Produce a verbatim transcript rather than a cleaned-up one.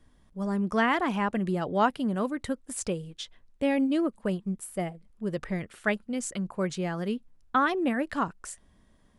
"Well, I'm glad I happened to be out walking and overtook the stage," their new acquaintance said, with apparent frankness and cordiality. "I'm Mary Cox."